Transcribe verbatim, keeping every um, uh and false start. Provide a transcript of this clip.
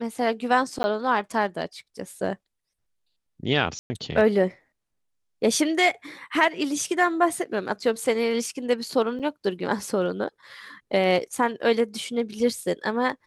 mesela güven sorunu artardı açıkçası. Niye artsın ki? Öyle. Ya şimdi her ilişkiden bahsetmiyorum. Atıyorum senin ilişkinde bir sorun yoktur, güven sorunu. Ee, sen öyle düşünebilirsin ama